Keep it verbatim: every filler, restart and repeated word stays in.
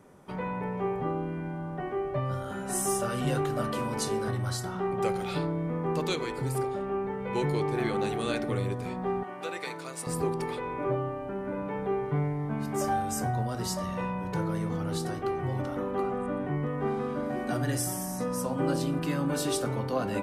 最悪な気持ちになりました。だから例えばいかがですか。僕をテレビは何もないところに入れて誰かに観察しておくとか。普通そこまでして疑いを晴らしたいと思うだろうか。ダメです。そんな人権を無視したことはでき